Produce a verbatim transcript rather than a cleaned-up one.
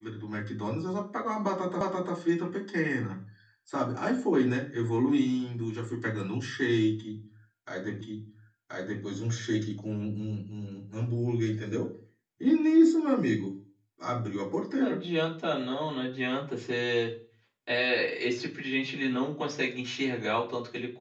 do McDonald's, eu só pegava uma batata, batata frita pequena, sabe? Aí foi, né? Evoluindo, já fui pegando um shake, aí, de, aí depois um shake com um, um hambúrguer, entendeu? E nisso, meu amigo, abriu a Não porteira. adianta não, não adianta. Você, é, esse tipo de gente ele não consegue enxergar o tanto que ele